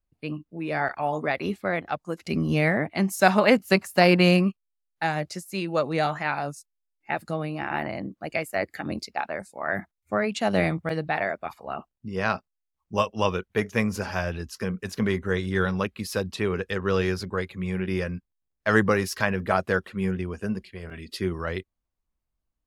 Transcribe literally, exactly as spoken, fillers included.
I think we are all ready for an uplifting year. And so it's exciting uh, to see what we all have have going on. And like I said, coming together for, for each other and for the better of Buffalo. Yeah. Love, love it. Big things ahead. It's going to, it's going to be a great year. And like you said, too, it, it really is a great community, and everybody's kind of got their community within the community too, right?